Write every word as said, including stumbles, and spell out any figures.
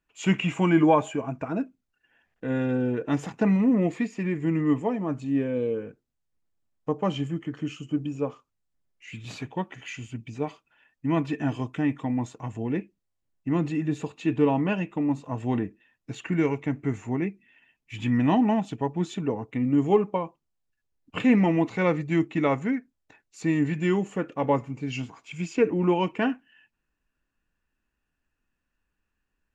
ceux qui font les lois sur Internet. Euh, à un certain moment, mon fils, il est venu me voir, il m'a dit, euh, Papa, j'ai vu quelque chose de bizarre. Je lui ai dit, c'est quoi quelque chose de bizarre? Il m'a dit, un requin, il commence à voler. Il m'a dit, il est sorti de la mer, il commence à voler. Est-ce que les requins peuvent voler? Je dis, mais non, non, c'est pas possible, le requin, il ne vole pas. Après, il m'a montré la vidéo qu'il a vue. C'est une vidéo faite à base d'intelligence artificielle où le requin,